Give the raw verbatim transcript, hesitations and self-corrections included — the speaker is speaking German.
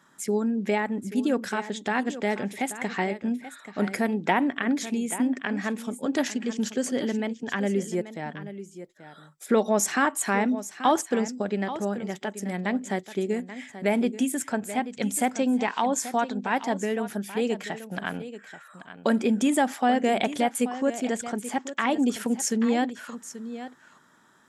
werden videografisch dargestellt und festgehalten und können dann anschließend anhand von unterschiedlichen Schlüsselelementen analysiert werden. Florence Harzheim, Ausbildungskoordinatorin in der stationären Langzeitpflege, wendet dieses Konzept im Setting der Aus-, Fort- und Weiterbildung von Pflegekräften an. Und in dieser Folge erklärt sie kurz, wie das Konzept eigentlich funktioniert